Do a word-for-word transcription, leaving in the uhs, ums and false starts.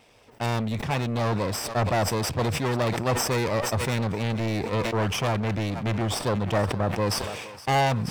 um, you kind of know this about this. But if you're like, let's say, a, a fan of Andy or, or Chad, maybe maybe you're still in the dark about this. Um,